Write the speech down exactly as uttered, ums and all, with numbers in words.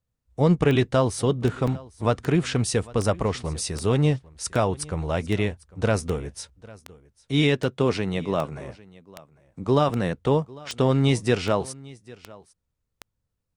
Он пролетал с отдыхом в открывшемся в позапрошлом сезоне скаутском лагере Дроздовец. И это тоже не главное. Главное то, что он не сдержался.